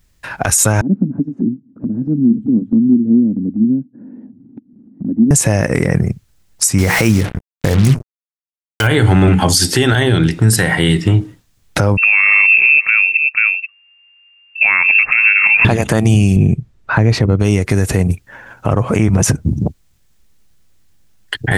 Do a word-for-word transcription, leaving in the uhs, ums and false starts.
أصل عارف أنا حاسس إيه؟ أنا حاسس إن الأقصر وأسوان دي اللي هي يعني مدينة مدينة سا يعني سياحية، فاهمني؟ ايوه هم محافظتين، ايوه الاتنين سياحيتين. طب حاجة تاني، حاجة شبابية كده تاني، أروح إيه مثلا؟